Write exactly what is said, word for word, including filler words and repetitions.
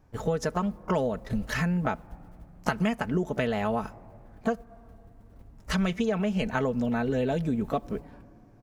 ควรจะต้องโกรธถึงขั้นแบบตัดแม่ตัดลูกกันไปแล้วอะแล้วทำไมพี่ยังไม่เห็นอารมณ์ตรงนั้นเลยแล้วอยู่ๆก็